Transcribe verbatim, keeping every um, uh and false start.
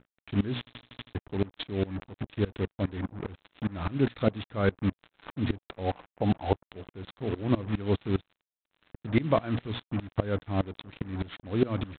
gemischt, die Produktion profitierte von den U S-China-Handelsstreitigkeiten und jetzt auch vom Ausbruch des Coronaviruses. Zudem beeinflussten die Feiertage zum chinesischen Neujahr die